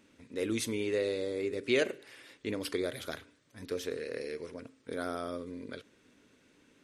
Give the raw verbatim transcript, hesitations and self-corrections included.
de Luismi y de, y de Pierre, y no hemos querido arriesgar. Entonces, eh, pues bueno, era el